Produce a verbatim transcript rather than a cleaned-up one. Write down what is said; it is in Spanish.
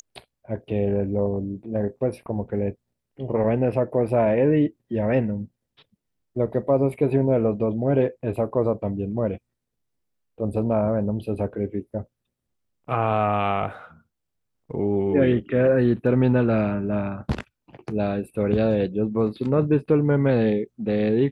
a que lo, le- pues como que le roben esa cosa a Eddie y a Venom. Lo que pasa es que si uno de los dos muere, esa cosa también muere. Entonces nada, Venom se sacrifica. Ah, Y ahí, que, uy. ahí termina la, la, la historia de ellos. ¿Vos no has visto el meme de, de Eddie